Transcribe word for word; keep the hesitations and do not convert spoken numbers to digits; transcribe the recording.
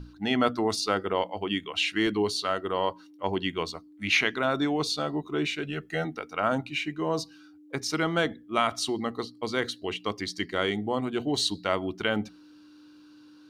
Németországra, ahogy igaz Svédországra, ahogy igaz a visegrádi országokra is egyébként, tehát ránk is igaz, egyszerűen meglátszódnak az, az export statisztikáinkban, hogy a hosszú távú trend